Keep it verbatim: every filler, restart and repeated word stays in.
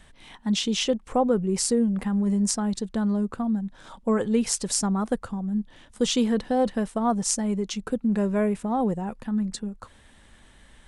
and she should probably soon come within sight of Dunlow Common, or at least of some other common, for she had heard her father say that you couldn't go very far without coming to a